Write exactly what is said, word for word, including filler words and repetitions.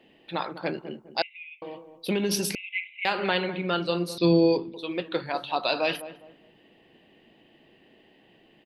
knacken könnten. Also, zumindest ist die Expertenmeinung, die man sonst so, so mitgehört hat. Also ich